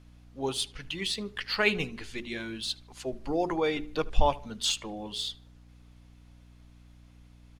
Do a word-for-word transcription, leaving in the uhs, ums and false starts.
was producing training videos for Broadway department stores.